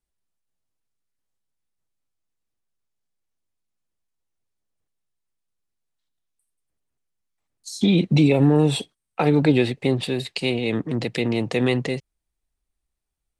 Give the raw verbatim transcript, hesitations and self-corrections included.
Sí, digamos, algo que yo sí pienso es que independientemente